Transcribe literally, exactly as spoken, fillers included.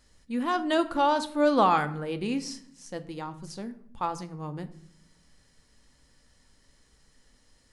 "You have no cause for alarm, ladies," said the officer, pausing a moment.